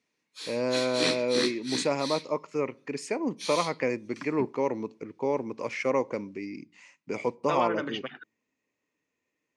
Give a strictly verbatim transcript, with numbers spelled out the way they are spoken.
آآ مساهمات أكتر، كريستيانو بصراحة كانت بتيجي له الكور مت الكور متقشّرة وكان بي بيحطها طبعًا على أنا مش طول. باح